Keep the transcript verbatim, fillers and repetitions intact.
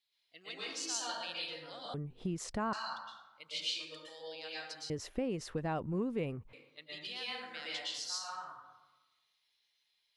And when, and when he saw the maiden alone, he stopped, and she looked wholly unto his face without moving, and began her matchless song.